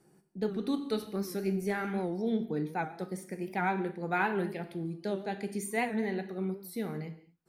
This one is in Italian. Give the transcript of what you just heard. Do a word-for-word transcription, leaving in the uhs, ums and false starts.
Dopotutto sponsorizziamo ovunque il fatto che scaricarlo e provarlo è gratuito perché ci serve nella promozione.